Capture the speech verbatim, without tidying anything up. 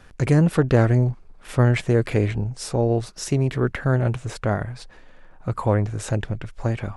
Again, for doubting, furnish the occasion, souls seeming to return unto the stars, according to the sentiment of Plato.